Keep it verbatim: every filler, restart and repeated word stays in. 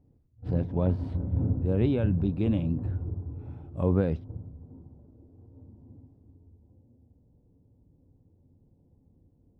That was the real beginning of it.